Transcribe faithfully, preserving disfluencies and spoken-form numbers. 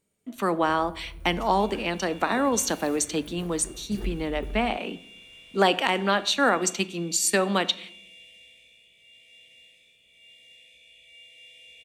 for a while, and all the antiviral stuff I was taking was keeping it at bay. Like, I'm not sure, I was taking so much